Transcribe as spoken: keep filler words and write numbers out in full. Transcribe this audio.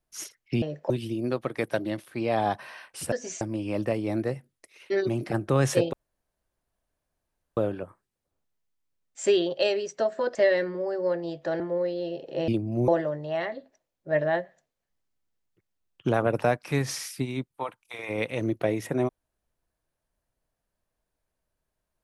Sí, Eh, co muy lindo, porque también fui a Entonces San Miguel de Allende. Me mm, encantó ese sí, pueblo sí, he visto fotos, se ve muy bonito, muy, eh, y muy colonial, ¿verdad? la verdad que sí, porque en mi país tenemos